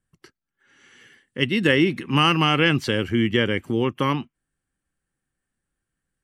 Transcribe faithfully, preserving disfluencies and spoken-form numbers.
Egy ideig már-már rendszerhű gyerek voltam,